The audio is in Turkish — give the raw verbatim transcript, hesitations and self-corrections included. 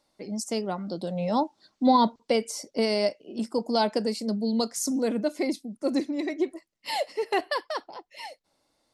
Instagram'da dönüyor. Muhabbet, e, ilkokul arkadaşını bulma kısımları da Facebook'ta dönüyor gibi.